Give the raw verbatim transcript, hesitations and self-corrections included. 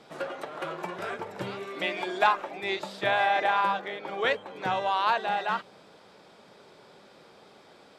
من لحن الشارع غنوتنا وعلى لحن